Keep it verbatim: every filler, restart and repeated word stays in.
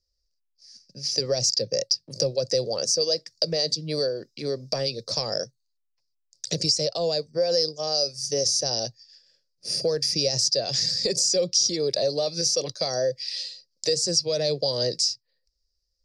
the rest of it, the what they want. So like, imagine you were you were buying a car. If you say, oh, I really love this uh, Ford Fiesta. It's so cute. I love this little car. This is what I want.